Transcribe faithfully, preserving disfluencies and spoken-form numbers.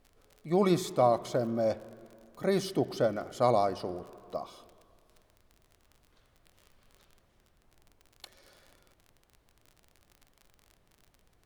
julistaaksemme Kristuksen salaisuutta.